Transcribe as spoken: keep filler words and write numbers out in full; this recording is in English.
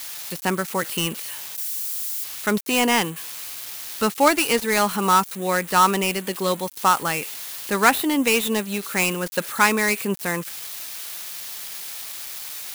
December fourteenth. From C N N. Before the Israel-Hamas war dominated the global spotlight, the Russian invasion of Ukraine was the primary concern.